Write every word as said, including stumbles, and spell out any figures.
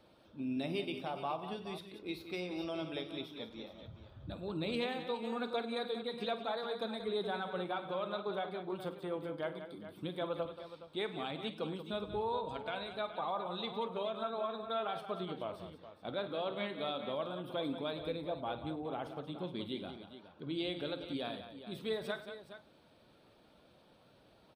नहीं लिखा, बावजूद इसके, इसके उन्होंने ब्लैक लिस्ट कर दिया है। वो नहीं है तो उन्होंने कर दिया तो इनके खिलाफ कार्रवाई करने के लिए जाना पड़ेगा। आप गवर्नर को जाके बोल सकते हो कि क्या इसमें क्या बताओ कि माहिती कमिश्नर को हटाने का पावर ओनली फॉर गवर्नर और राष्ट्रपति के पास है। अगर गवर्नमेंट गवर्नर उसका इंक्वायरी करेगा, बाद में वो राष्ट्रपति को भेजेगा कि भाई ये गलत किया है, इसमें ऐसा